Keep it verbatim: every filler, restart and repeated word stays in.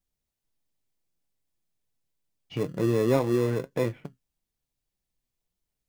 铁的，要不就是 F。